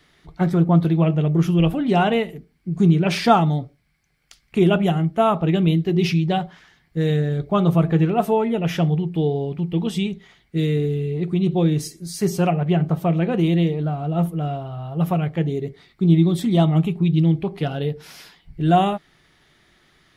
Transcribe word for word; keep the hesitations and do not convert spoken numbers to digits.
anche per quanto riguarda la bruciatura fogliare, quindi lasciamo che la pianta praticamente decida eh, quando far cadere la foglia, lasciamo tutto, tutto così, eh, e quindi poi se sarà la pianta a farla cadere la, la, la, la farà cadere. Quindi vi consigliamo anche qui di non toccare la